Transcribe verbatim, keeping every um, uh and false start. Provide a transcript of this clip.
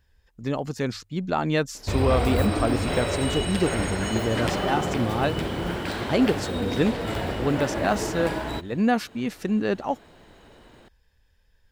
Den offiziellen Spielplan jetzt zur W M-Qualifikation zur Unterrunde, die wir das erste Mal eingezogen sind. Und das erste Länderspiel findet auch